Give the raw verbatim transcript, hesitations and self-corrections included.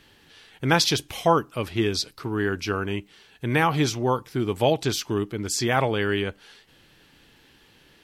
And that's just part of his career journey. And now his work through the Vultus Group in the Seattle area.